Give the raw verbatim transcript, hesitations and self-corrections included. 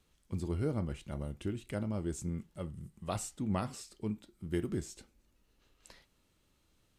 Unsere Hörer möchten aber natürlich gerne mal wissen, was du machst und wer du bist.